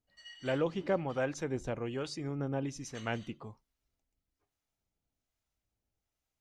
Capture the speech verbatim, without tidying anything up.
La lógica modal se desarrolló sin un análisis semántico.